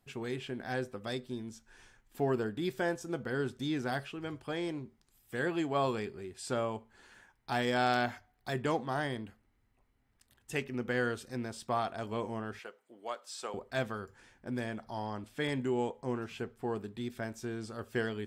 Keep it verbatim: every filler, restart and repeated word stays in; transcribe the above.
situation as the Vikings for their defense, and the Bears D has actually been playing fairly well lately. So I uh, I don't mind taking the Bears in this spot at low ownership whatsoever. And then on FanDuel, ownership for the defenses are fairly